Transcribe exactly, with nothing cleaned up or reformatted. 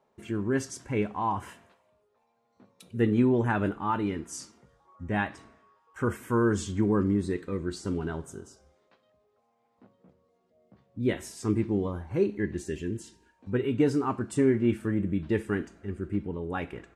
if your risks pay off, then you will have an audience that prefers your music over someone else's. Yes, some people will hate your decisions, but it gives an opportunity for you to be different and for people to like it.